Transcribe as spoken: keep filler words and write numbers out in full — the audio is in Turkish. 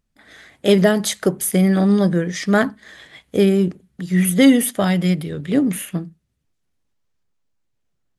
Evden çıkıp senin onunla görüşmen e, yüzde yüz fayda ediyor biliyor musun?